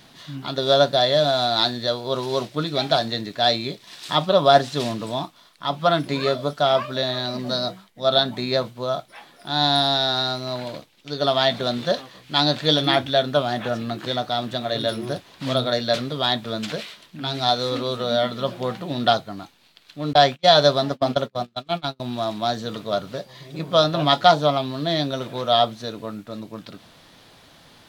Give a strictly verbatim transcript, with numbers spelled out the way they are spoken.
அந்த விதைக்காயை அஞ்சு ஒரு ஒரு குழிக்கு வந்து அஞ்சு அஞ்சு காய் அப்புறம் வரித்து கொண்டுவோம். அப்புறம் டிஎஃப்பு காப்பில் இந்த உரம் டிஎஃப்பு இதுக்கெல்லாம் வாங்கிட்டு வந்து நாங்கள் கீழே நாட்டிலேருந்து வாங்கிட்டு வரணும். கீழே காமிச்சங்கடையிலேருந்து உரக்கடையிலேருந்து வாங்கிட்டு வந்து நாங்கள் அது ஒரு ஒரு இடத்துல போட்டு உண்டாக்கணும். உண்டாக்கி அதை வந்து பந்தலுக்கு வந்தோன்னா நாங்கள் ம மகசூலுக்கு வருது. இப்போ வந்து மக்காச்சோளம்னு எங்களுக்கு ஒரு ஆஃபீஸர் கொண்டுட்டு வந்து கொடுத்துருக்கு.